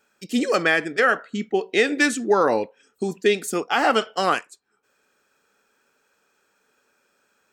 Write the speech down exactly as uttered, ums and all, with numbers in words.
Can you imagine? There are people in this world who think so. I have an aunt